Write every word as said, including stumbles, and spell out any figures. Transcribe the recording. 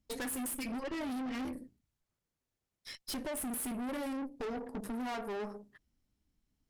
tipo assim, segura aí, né? Tipo assim, segura aí um pouco, por favor.